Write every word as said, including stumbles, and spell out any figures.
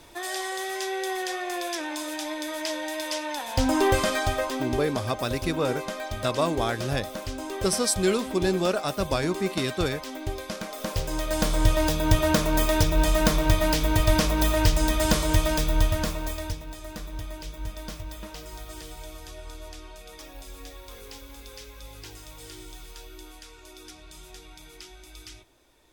मुंबई महापालिकेवर दबाव वाढलाय, तसंच निळू फुलेंवर आता बायोपिक येतोय.